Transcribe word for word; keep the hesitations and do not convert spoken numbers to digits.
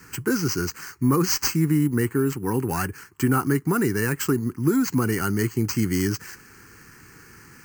businesses. Most T V makers worldwide do not make money. They actually lose money on making T Vs.